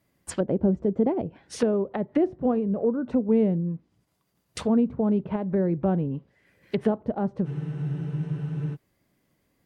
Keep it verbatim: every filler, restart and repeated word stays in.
That's what they posted today. So at this point, in order to win twenty twenty Cadbury Bunny, it's up to us to